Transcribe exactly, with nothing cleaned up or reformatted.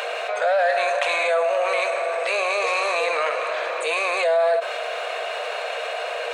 مالك يوم الدين إياك